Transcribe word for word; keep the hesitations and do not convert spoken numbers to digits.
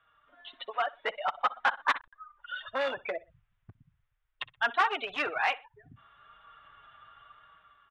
Okay. I'm talking to you, right?